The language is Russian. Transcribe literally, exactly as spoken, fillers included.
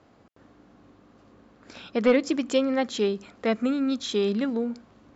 я дарю тебе тени ночей ты отныне ничей лилу